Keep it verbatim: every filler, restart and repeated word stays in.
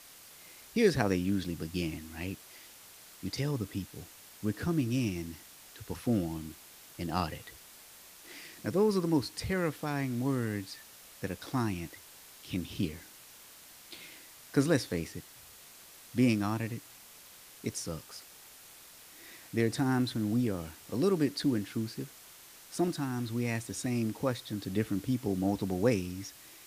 Here's how they usually begin, right? You tell the people, we're coming in to perform an audit. Now, those are the most terrifying words that a client can hear. Because let's face it, being audited, it sucks. There are times when we are a little bit too intrusive. Sometimes we ask the same question to different people multiple ways,